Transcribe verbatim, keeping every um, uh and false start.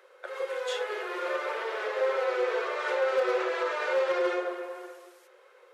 Markovic.